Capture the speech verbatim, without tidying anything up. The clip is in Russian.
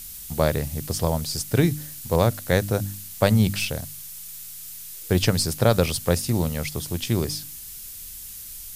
в баре, и, по словам сестры, была какая-то поникшая. Причем сестра даже спросила у нее, что случилось.